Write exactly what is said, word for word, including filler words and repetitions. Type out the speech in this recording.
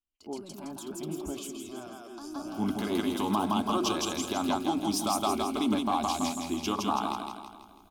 or to answer any questions you have. Un credito Magni Progetti che hanno conquistato le prime pagine dei giornali.